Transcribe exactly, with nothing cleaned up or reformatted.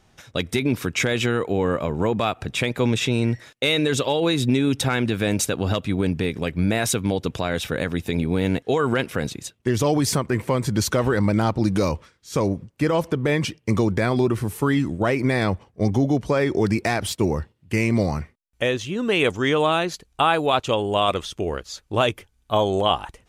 like digging for treasure or a robot Pachinko machine. And there's always new timed events that will help you win big, like massive multipliers for everything you win, or rent frenzies. There's always something fun to discover in Monopoly Go. So get off the bench and go download it for free right now on Google Play or the App Store. Game on. As you may have realized, I watch a lot of sports, like a lot.